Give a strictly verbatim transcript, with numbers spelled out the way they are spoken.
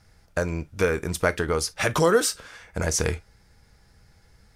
And the inspector goes, headquarters? And I say,